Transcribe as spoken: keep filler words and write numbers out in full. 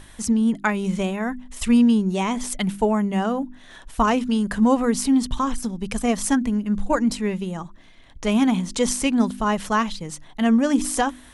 mean, are you there? Three mean yes, and four no. Five mean come over as soon as possible because I have something important to reveal. Diana has just signaled five flashes, and I'm really stuck.